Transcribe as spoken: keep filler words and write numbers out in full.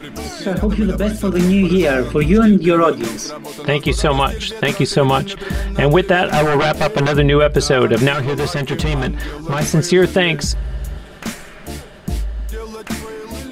So I hope you the best for the new year, for you and your audience. Thank you so much. Thank you so much. And with that, I will wrap up another new episode of Now Hear This Entertainment. My sincere thanks